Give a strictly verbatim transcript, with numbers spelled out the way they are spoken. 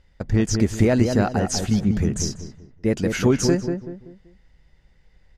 Pilz gefährlicher als Fliegenpilz. Detlef Schulze,